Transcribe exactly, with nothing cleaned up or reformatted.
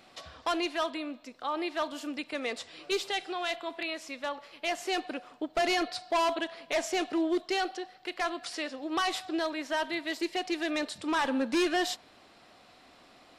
Ao nível, de, ao nível dos medicamentos. Isto é que não é compreensível. É sempre o parente pobre, é sempre o utente que acaba por ser o mais penalizado, em vez de efetivamente tomar medidas